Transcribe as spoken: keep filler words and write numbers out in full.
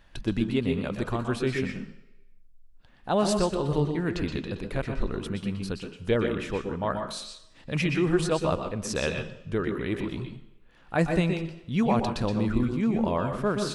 to the beginning of the conversation. Alice felt a little irritated at the caterpillars making such very short remarks, and she drew herself up and said, very gravely, "I think you ought to tell me who you are first."